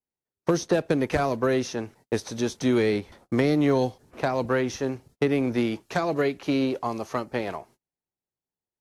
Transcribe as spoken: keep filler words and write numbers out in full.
First step into calibration is to just do a manual calibration, hitting the calibrate key on the front panel.